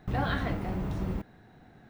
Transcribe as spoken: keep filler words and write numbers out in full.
เรื่องอาหารการกิน